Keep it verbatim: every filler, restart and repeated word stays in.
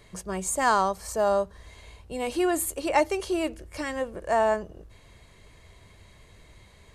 myself. So, you know, he was, he, I think he had kind of, uh,